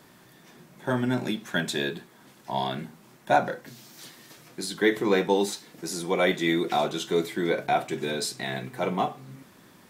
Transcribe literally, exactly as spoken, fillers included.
permanently printed on fabric. This is great for labels. This is what I do. I'll just go through it after this and cut them up